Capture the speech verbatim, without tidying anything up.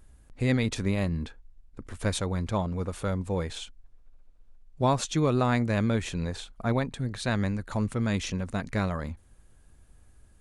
"Hear me to the end," the professor went on with a firm voice. "Whilst you were lying there motionless, I went to examine the conformation of that gallery.